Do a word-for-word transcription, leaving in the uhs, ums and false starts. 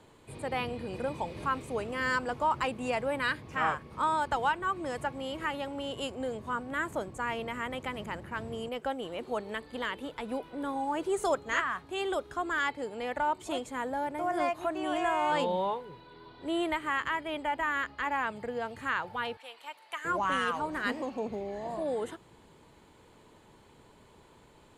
แสดงถึงเรื่องของความสวยงามแล้วก็ไอเดียด้วยนะค่ะเออแต่ว่านอกเหนือจากนี้ค่ะยังมีอีกหนึ่งความน่าสนใจนะคะในการแข่งขันครั้งนี้เนี่ยก็หนีไม่พ้นนักกีฬาที่อายุน้อยที่สุดนะที่หลุดเข้ามาถึงในรอบชิงชนะเลิศนั่นคือคนนี้เลยนี่นะคะอารินรดาอารามเรืองค่ะวัยเพียงแค่เก้าปีเท่านั้นโอ้โห